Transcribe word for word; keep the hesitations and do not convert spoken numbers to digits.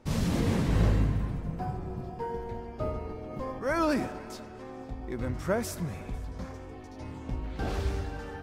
Brilliant! You've impressed me.